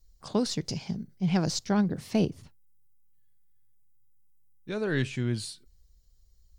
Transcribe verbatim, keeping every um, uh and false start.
closer to him and have a stronger faith. The other issue is